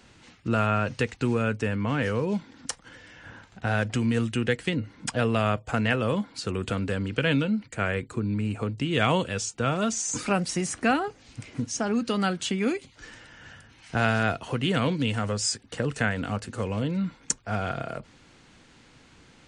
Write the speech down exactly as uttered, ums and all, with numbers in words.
la decdua de maio uh, du mil dudec fin. El la panelo, saluton de mi Brennan, cae cun mi hodiau estas... Francisca, saluton al ciui. Uh, hodiau mi havas kelkain articoloin uh,